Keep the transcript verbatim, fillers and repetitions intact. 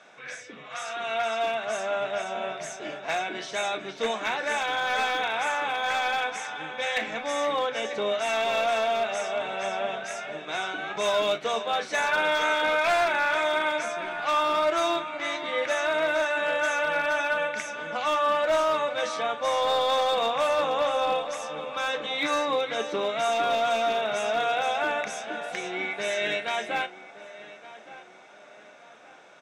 هر شب تو حرم مهمون تو ام، من با تو باشم آروم میگیرم، آرامشم و مدیون تو ام، سینه نزن